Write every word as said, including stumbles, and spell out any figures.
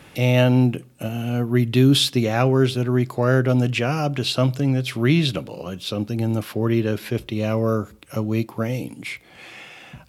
and uh, reduce the hours that are required on the job to something that's reasonable. It's something in the forty to fifty hour a week range.